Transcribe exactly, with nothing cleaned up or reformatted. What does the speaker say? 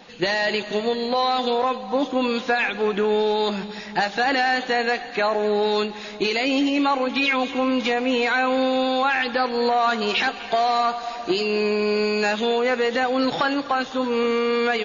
ذلكم الله ربكم فاعبدوه أفلا تذكرون إليه مرجعكم جميعا وعد الله حقا إنه يبدأ الخلق ثم